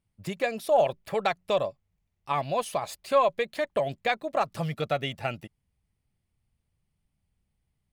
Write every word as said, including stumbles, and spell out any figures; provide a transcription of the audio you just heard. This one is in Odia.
ଅଧିକାଂଶ ଅର୍ଥୋ ଡାକ୍ତର ଆମ ସ୍ୱାସ୍ଥ୍ୟ ଅପେକ୍ଷା ଟଙ୍କାକୁ ପ୍ରାଥମିକତା ଦେଇଥାନ୍ତି।